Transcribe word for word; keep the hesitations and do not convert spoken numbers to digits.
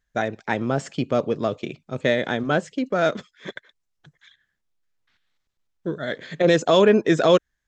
I I must keep up with Loki. Okay, I must keep up. Right, and it's Odin is Odin.